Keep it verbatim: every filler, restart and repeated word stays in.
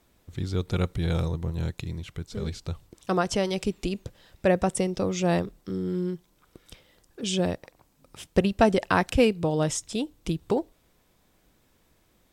fyzioterapia alebo nejaký iný špecialista. A máte aj nejaký tip pre pacientov, že, mm, že v prípade akej bolesti typu